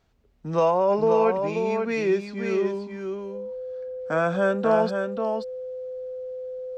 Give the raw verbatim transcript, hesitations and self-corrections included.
The Lord, the Lord be, with, be you, with you, and also.